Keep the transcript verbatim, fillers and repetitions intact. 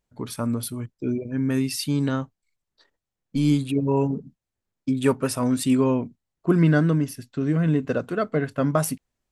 cursando sus estudios en medicina y yo, y yo pues aún sigo culminando mis estudios en literatura, pero están básicos.